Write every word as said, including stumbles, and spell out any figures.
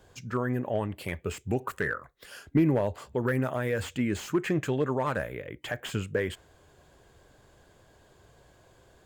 during an on-campus book fair. Meanwhile, Lorena I S D is switching to Literati, a Texas-based